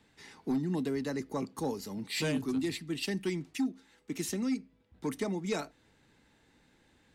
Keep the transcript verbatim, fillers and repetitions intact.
Ognuno deve dare qualcosa, un cinque, certo. un dieci per cento in più, perché se noi portiamo via